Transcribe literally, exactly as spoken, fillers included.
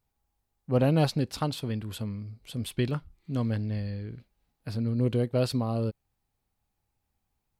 Hvordan er sådan et transfervindue som, som spiller, når man, øh, altså nu, nu har det jo ikke været så meget